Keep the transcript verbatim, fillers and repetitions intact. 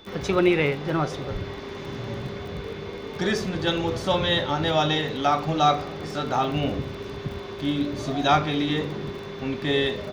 अच्छी बनी रहे जन्माष्टमी पर। कृष्ण जन्मोत्सव में आने वाले लाखों लाख श्रद्धालुओं की सुविधा के लिए उनके